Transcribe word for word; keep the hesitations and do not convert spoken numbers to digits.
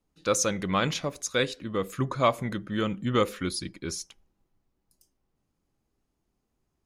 dass ein Gemeinschaftsrecht über Flughafengebühren überflüssig ist.